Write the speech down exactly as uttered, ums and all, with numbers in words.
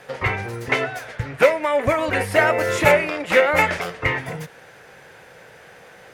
Though my world is ever changing,